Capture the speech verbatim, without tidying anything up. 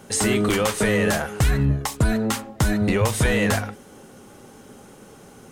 siku yofera yofera